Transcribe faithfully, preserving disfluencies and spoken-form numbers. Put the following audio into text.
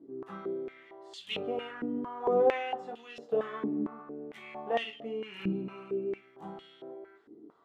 Speaking words of wisdom, let it be.